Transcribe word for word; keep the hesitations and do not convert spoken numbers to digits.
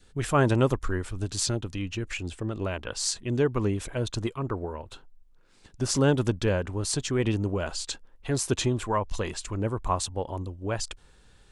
We find another proof of the descent of the Egyptians from Atlantis in their belief as to the underworld. This land of the dead was situated in the west, hence the tombs were all placed, whenever possible, on the west.